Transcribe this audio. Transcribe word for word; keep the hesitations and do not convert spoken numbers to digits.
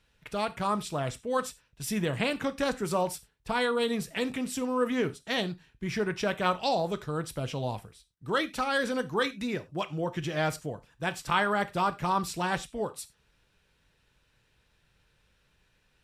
dot com slash sports to see their hand-cooked test results, tire ratings, and consumer reviews. And be sure to check out all the current special offers. Great tires and a great deal. What more could you ask for? That's tire rack dot com slash sports.